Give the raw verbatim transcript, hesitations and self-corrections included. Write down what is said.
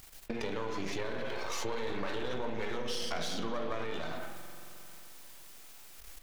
no oficial fue el mayor de bomberos Asdrúbal Varela.